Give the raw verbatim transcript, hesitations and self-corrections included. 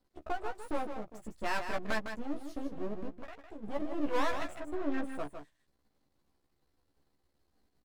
E quando eu sou com o psiquiatra Matheus Chigudo para entender melhor essa doença.